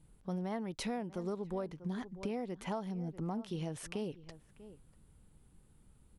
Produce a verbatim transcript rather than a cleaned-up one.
When the man returned, the little boy did not dare to tell him that the monkey had escaped.